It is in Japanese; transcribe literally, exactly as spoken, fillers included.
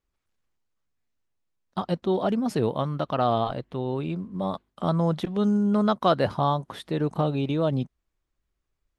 あ、えっと、ありますよ。あの、だから、えっと、今、あの、自分の中で把握してる限りは、日